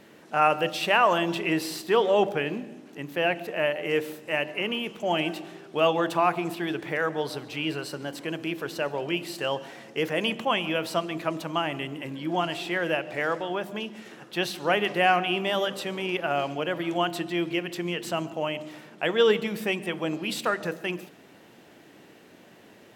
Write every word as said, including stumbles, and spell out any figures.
Uh, the challenge is still open. In fact, uh, if at any point, well, we're talking through the parables of Jesus, and that's going to be for several weeks still. If any point you have something come to mind and, and you want to share that parable with me, just write it down, email it to me, um, whatever you want to do, give it to me at some point. I really do think that when we start to think